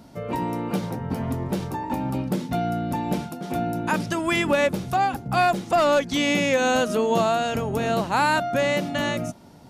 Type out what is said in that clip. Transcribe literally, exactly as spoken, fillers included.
After we wait for oh, four years, what will happen next?